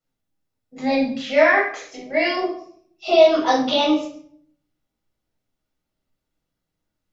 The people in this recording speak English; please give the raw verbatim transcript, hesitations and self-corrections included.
The jerk threw him against